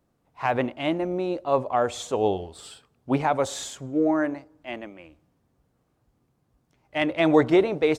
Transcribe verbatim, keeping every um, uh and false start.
have an enemy of our souls. We have a sworn enemy. And, and we're getting basically